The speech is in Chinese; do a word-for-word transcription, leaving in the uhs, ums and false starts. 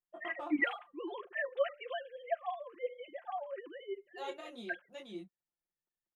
那那你那你